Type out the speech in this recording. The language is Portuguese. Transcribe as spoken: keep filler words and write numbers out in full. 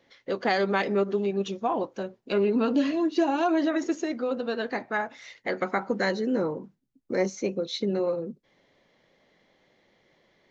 Eu quero ma- meu domingo de volta. Eu digo, meu Deus, já, mas já vai ser segunda, mas eu não quero pra, quero pra faculdade, não. Mas sim, continua.